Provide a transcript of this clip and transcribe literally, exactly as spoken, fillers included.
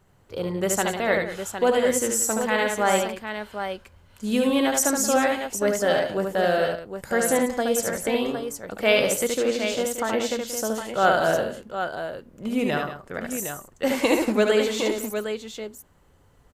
in this and a third. Whether this is some kind of like kind of like union of some sort with a with a person, place, or thing. Okay, a situationship, partnership, social, uh, uh, you know, the rest. You know, relationships, relationships.